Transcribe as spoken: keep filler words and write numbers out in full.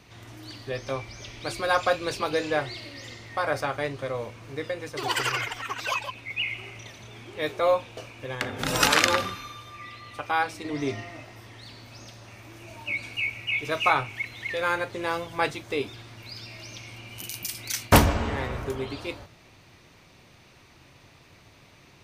Ito. Mas malapad, mas maganda. Para sa akin, pero depende sa gusto mo. Ito, kailangan natin malalim. Saka sinulid. Isa pa, kailangan natin ng magic tape. Ayan, dumidikit.